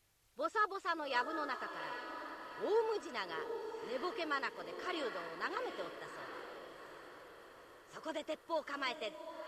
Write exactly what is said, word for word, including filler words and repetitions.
ボサボサの藪の中からオウムジナが寝ぼけ眼で狩人を眺めておったそうだ。そこで鉄砲を構えて